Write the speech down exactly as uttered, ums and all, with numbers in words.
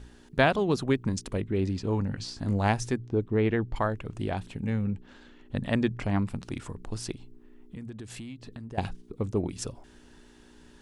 Battle was witnessed by Gracie's owners and lasted the greater part of the afternoon and ended triumphantly for Pussy in the defeat and death of the weasel.